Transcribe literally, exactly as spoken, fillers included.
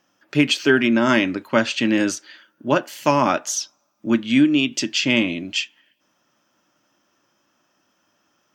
Page thirty-nine, the question is, what thoughts would you need to change